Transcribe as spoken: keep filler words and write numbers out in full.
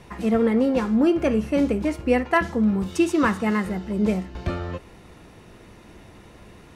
Era una niña muy inteligente y despierta con muchísimas ganas de aprender.